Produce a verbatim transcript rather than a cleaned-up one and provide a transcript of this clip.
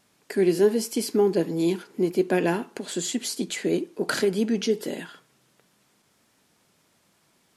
que les investissements d'avenir n'étaient pas là pour se substituer aux crédits budgétaires.